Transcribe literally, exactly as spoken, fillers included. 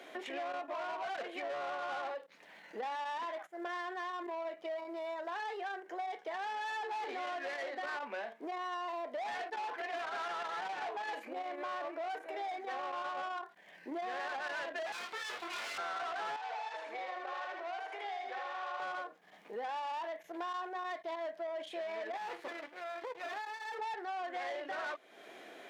Любов'ю. Зараз на мучені лайон клетяла, нові дами, не до крала, знімав го скриню, не до крала, знімав го скриню. Зараз на те сушили, нові дами.